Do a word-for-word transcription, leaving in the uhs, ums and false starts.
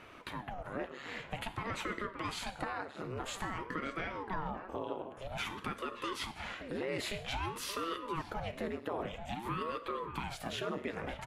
E che per la sua complessità non sta aggredendo o in risultati attesi le esigenze di alcuni territori. Il Veneto in testa, sono pienamente